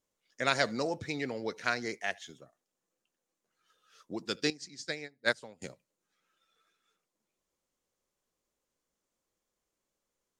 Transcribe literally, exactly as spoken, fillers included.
And I have no opinion on what Kanye's actions are. With the things he's saying, that's on him.